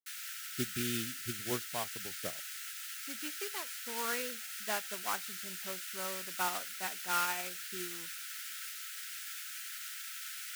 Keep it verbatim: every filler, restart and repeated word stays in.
to be his worst possible self. Did you see that story that the Washington Post wrote about that guy who